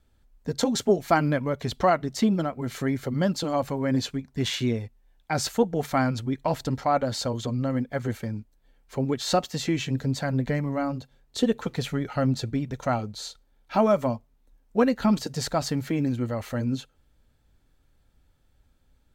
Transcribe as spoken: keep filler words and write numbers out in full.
The TalkSport Fan Network is proudly teaming up with Free for Mental Health Awareness Week this year. As football fans, we often pride ourselves on knowing everything, from which substitution can turn the game around to the quickest route home to beat the crowds. However, when it comes to discussing feelings with our friends,